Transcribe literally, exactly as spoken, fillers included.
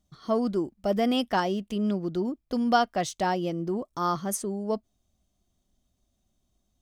ಹೌದು ಬದನೆಕಾಯಿ ತಿನ್ನುವುದು ತುಂಬ ಕಷ್ಟ ಎಂದು ಆ ಹಸು ಒಪ್